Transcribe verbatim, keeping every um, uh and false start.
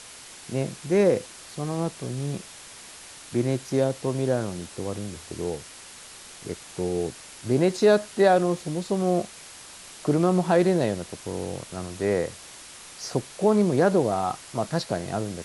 ね。で、その後に、ベネチアとミラノに行って終わるんですけど、えっと、ベネチアってあの、そもそも車も入れないようなところなので、そこにも宿が、まあ確かにあるんだ